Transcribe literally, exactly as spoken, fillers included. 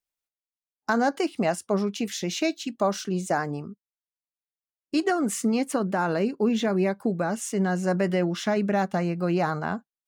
A natychmiast porzuciwszy sieci, poszli za nim. Idąc nieco dalej, ujrzał Jakuba, syna Zebedeusza i brata jego Jana,